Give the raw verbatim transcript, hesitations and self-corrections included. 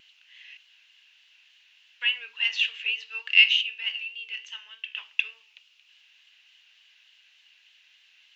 Friend request through Facebook as she badly needed someone to talk to.